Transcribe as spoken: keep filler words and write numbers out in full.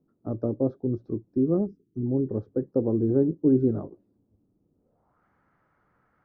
Etapes constructives amb un respecte pel disseny original.